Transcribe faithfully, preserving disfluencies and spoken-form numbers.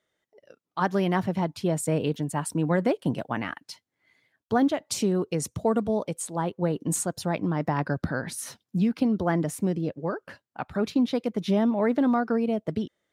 Oddly enough, I've had T S A agents ask me where they can get one at. BlendJet two is portable, it's lightweight, and slips right in my bag or purse. You can blend a smoothie at work, a protein shake at the gym, or even a margarita at the beach.